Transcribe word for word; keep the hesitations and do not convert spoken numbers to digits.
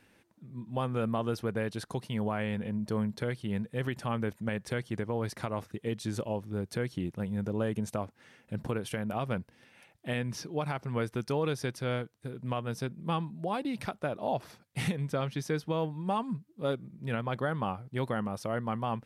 one of the mothers where they're just cooking away and, and doing turkey, and every time they've made turkey, they've always cut off the edges of the turkey, like, you know, the leg and stuff, and put it straight in the oven. And what happened was the daughter said to her the mother and said, "Mum, why do you cut that off?" And um, she says, "Well, Mum, uh, you know, my grandma, your grandma, sorry, my mum,